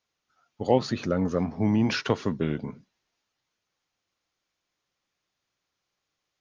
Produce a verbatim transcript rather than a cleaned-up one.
Woraus sich langsam Huminstoffe bilden.